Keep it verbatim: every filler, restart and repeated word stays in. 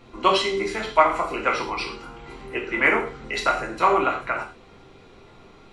dos índices para facilitar su consulta. El primero está centrado en las características